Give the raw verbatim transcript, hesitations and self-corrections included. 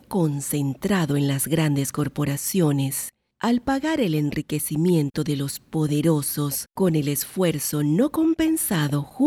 concentrado en las grandes corporaciones, al pagar el enriquecimiento de los poderosos con el esfuerzo no compensado